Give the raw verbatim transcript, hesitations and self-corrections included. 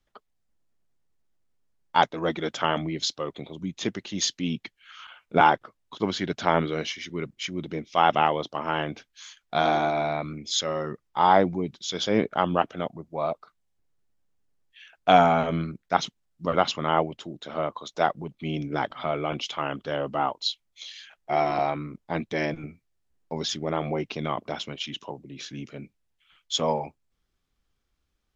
at the regular time we have spoken, because we typically speak like, because obviously the time zone, she, she would have she would have been five hours behind. Um, so I would so say I'm wrapping up with work. Um, that's well, that's when I would talk to her, because that would mean like her lunchtime thereabouts. Um, and then obviously when I'm waking up, that's when she's probably sleeping. So